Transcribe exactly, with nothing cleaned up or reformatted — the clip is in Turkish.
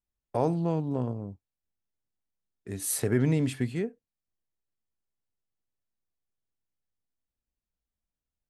Allah Allah. E, sebebi neymiş peki?